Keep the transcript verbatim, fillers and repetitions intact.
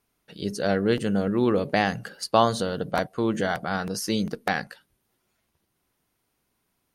It is a regional rural bank, sponsored by Punjab and Sind Bank.